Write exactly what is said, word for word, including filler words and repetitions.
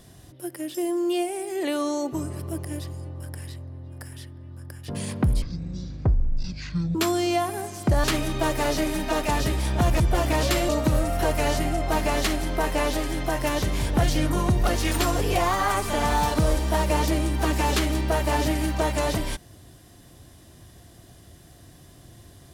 Покажи мне любовь, покажи, покажи, покажи, покажи. Почему я стажи, покажи, покажи, покажи, покажи любовь, покажи, покажи, покажи, покажи. Почему, почему я с тобой? Покажи, покажи, покажи, покажи.